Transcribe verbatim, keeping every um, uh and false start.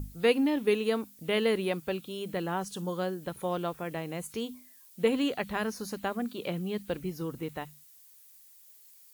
Wegener William डेलरियम्पल की the last Mughal the fall of a dynasty Delhi अठारह सौ सत्तावन की अहमियत पर भी जोर देता है।